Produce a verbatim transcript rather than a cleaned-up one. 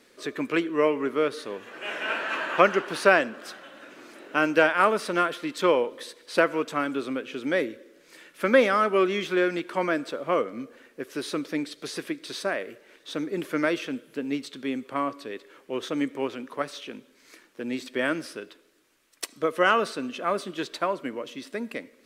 It's a complete role reversal, one hundred percent. And uh, Alison actually talks several times as much as me. For me, I will usually only comment at home if there's something specific to say, some information that needs to be imparted, or some important question that needs to be answered. But for Alison, Alison just tells me what she's thinking.